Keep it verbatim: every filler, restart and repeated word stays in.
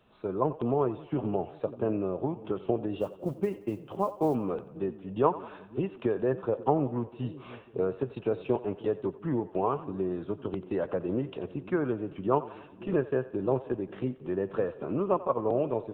Lentement et sûrement, certaines routes sont déjà coupées et trois hommes d'étudiants risquent d'être engloutis. Euh, cette situation inquiète au plus haut point les autorités académiques ainsi que les étudiants qui ne cessent de lancer des cris de détresse. Nous en parlons dans ce